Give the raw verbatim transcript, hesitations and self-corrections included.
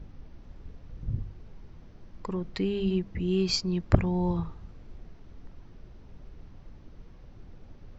крутые песни про